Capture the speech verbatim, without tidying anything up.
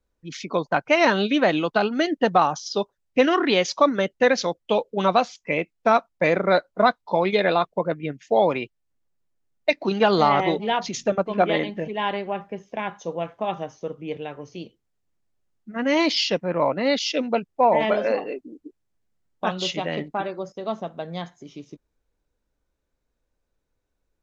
difficoltà, che è a un livello talmente basso che non riesco a mettere sotto una vaschetta per raccogliere l'acqua che viene fuori. E quindi Eh, allago di là conviene sistematicamente. infilare qualche straccio, qualcosa, assorbirla così. Ma ne esce però, ne esce un bel po'. Eh, lo so, eh, quando si ha a che Accidenti. fare con queste cose, a bagnarsi ci si